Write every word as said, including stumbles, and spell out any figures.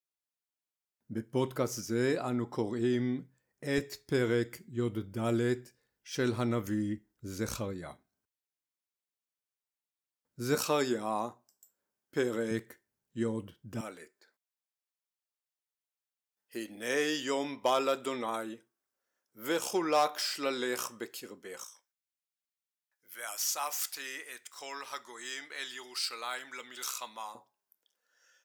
בפודקאסט זה אנו קוראים את פרק י"ד של הנביא זכריה. זכריה, פרק י"ד. הנה יום בא לאדוני, וחולק שללך בקרבך. ואספתי את כל הגויים אל ירושלים למלחמה,